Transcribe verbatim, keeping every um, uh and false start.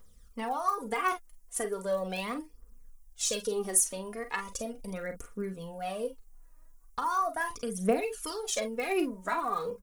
"Now all that," said the little man, shaking his finger at him in a reproving way, "all that is very foolish and very wrong.